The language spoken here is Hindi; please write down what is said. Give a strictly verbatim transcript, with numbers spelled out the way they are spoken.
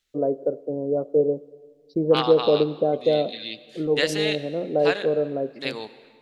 लाइक करते हैं या फिर सीज़न हाँ, के हाँ, अकॉर्डिंग जी, क्या-क्या जी, जी। लोगों जैसे ने है ना हर लाइक और अनलाइक किया है। देखो